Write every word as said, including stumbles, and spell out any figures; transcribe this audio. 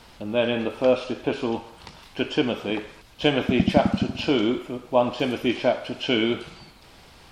And then in the first epistle to Timothy, Timothy chapter two, First Timothy chapter two,